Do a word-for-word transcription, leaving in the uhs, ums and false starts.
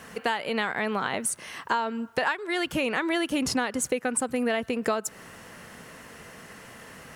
that in our own lives. Um, but I'm really keen, I'm really keen tonight to speak on something that I think God's